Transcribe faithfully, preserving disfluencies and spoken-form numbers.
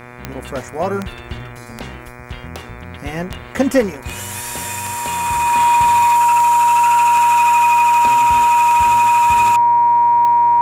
A little fresh water. And continue.